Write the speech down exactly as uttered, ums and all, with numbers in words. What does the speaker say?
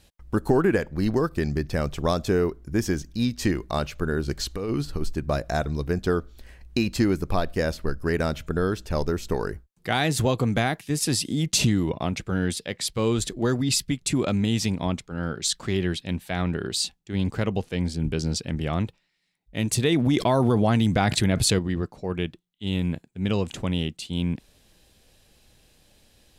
Recorded at WeWork in Midtown Toronto, this is E two Entrepreneurs Exposed, hosted by Adam Leventer. E two is the podcast where great entrepreneurs tell their story. Guys, welcome back. This is E two Entrepreneurs Exposed, where we speak to amazing entrepreneurs, creators, and founders doing incredible things in business and beyond. And today we are rewinding back to an episode we recorded in the middle of twenty eighteen.